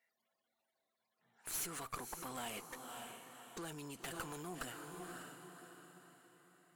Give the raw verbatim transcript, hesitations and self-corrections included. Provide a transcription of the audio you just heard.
Все вокруг пылает, пламени так много,